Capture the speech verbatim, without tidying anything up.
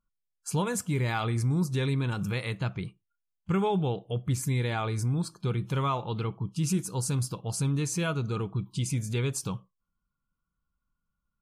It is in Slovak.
Slovenský realizmus delíme na dve etapy. Prvou bol opisný realizmus, ktorý trval od roku tisíc osemsto osemdesiat do roku tisíc deväťsto.